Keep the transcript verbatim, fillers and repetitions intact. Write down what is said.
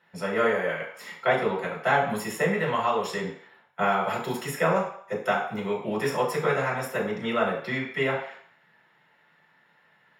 Mä sanoin, joo, joo, joo. Kaikki lukenut tämän, mutta siis se, miten mä halusin äh, vähän tutkiskella, että niin kuin uutisotsikoita hänestä, millainen tyyppi. Ja